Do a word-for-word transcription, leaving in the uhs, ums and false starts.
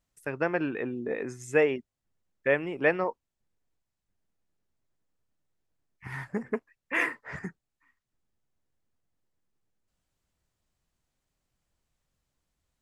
استخدام ال- ال- الزايد، فاهمني؟ لانه